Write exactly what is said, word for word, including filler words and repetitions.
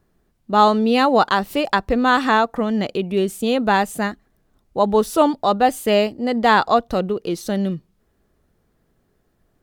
Bawumia wɔ afe apem ahaakron na aduosia ebiasa wɔ bosom Ɔbɛsɛe ne da a ɔtɔ do ason mu.